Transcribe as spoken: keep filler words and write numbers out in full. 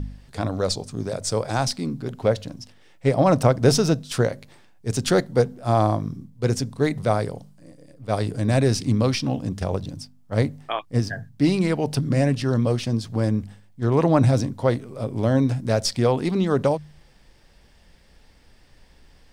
kind of wrestle through that. So asking good questions. Hey, I want to talk, this is a trick. It's a trick, but um, but it's a great value, value, and that is emotional intelligence, right? Oh, okay. Is being able to manage your emotions when your little one hasn't quite uh, learned that skill, even your adult.